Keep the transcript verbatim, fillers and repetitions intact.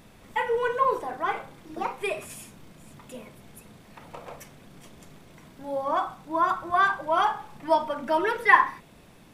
Everyone knows that, right? Yep. Like this. Dancing. What? What? What? What? What? But Gangnam Style.